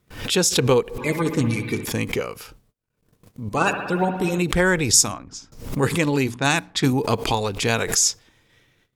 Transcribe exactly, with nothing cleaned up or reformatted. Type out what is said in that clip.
Just about everything you could think of. But there won't be any parody songs. We're going to leave that to apologetics.